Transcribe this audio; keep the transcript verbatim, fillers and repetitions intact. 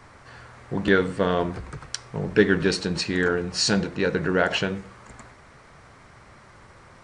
We'll give um, a bigger distance here and send it the other direction.